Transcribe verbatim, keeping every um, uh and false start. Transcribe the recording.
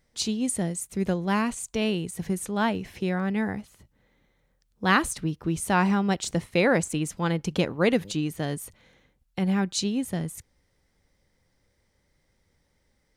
Jesus through the last days of his life here on earth. Last week, we saw how much the Pharisees wanted to get rid of Jesus, and how Jesus